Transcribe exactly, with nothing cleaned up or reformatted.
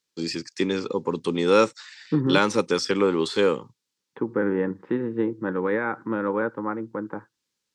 dices que tienes oportunidad, Ujú. lánzate a hacer lo del buceo. Superbién. Sí, sí, sí, me lo voy a me lo voy a tomar en cuenta.